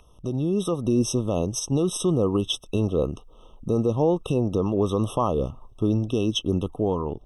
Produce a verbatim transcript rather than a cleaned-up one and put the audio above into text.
The news of these events no sooner reached England than the whole kingdom was on fire to engage in the quarrel.